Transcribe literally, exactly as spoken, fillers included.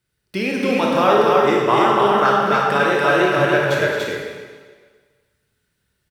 તીરનું મથાળું એ બાણનો પ્રાથમિક કાર્યકારી ઘટક છે.